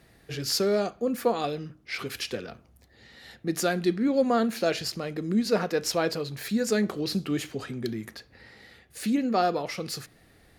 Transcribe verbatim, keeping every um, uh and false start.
Regisseur und vor allem Schriftsteller. Mit seinem Debütroman Fleisch ist mein Gemüse hat er zweitausendvier seinen großen Durchbruch hingelegt. Vielen war er aber auch schon zuvor